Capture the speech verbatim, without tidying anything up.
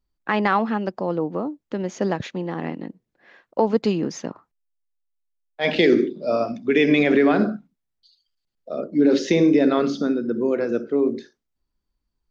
I now hand the call over to Mister Lakshmi Narayanan. Over to you, sir. Thank you. Uh, good evening, everyone. Uh, you would have seen the announcement that the board has approved